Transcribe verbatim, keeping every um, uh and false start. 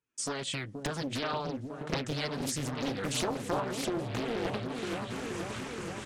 Slasher doesn't gel at the end of the season either. So far, so good.